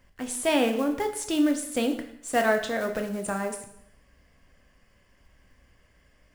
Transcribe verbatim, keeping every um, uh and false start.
"I say, won't that steamer sink?" said Archer, opening his eyes.